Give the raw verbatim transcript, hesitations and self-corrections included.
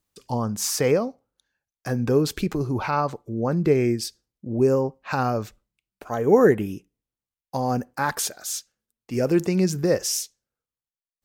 on sale, and those people who have one days will have priority on access. The other thing is this: